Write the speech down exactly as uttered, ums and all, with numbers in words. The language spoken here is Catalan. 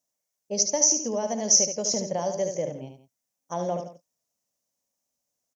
Està situada en el sector central del terme, al nord.